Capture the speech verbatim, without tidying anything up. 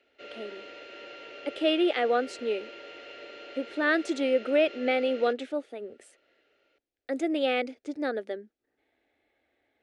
Katie. A Katie I once knew, who planned to do a great many wonderful things, and in the end did none of them.